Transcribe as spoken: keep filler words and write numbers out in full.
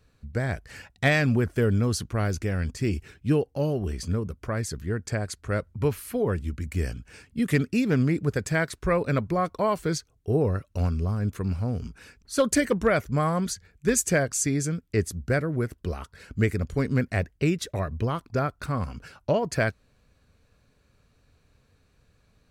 back. And with their no surprise guarantee, you'll always know the price of your tax prep before you begin. You can even meet with a tax pro in a block office or online from home. So take a breath, moms. This tax season, it's better with Block. Make an appointment at h r block dot com. All tax